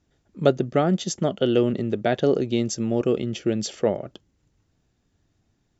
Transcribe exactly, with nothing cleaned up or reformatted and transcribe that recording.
but the branch is not alone in the battle against motor insurance fraud